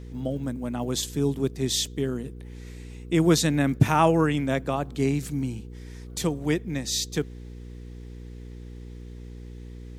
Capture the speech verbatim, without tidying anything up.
moment when I was filled with His Spirit. It was an empowering that God gave me to witness, to